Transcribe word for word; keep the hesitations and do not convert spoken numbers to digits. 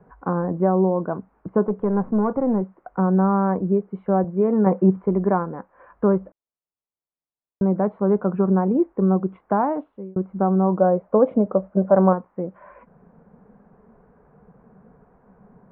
а, диалога. Все-таки насмотренность, она есть еще отдельно и в Телеграме. То есть, да, человек как журналист, ты много читаешь, и у тебя много источников информации.